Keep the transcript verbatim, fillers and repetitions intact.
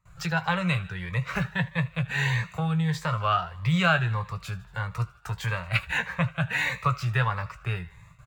ちがあるねんというね購入したのはリアルの土地あと途中じゃない土地ではなくて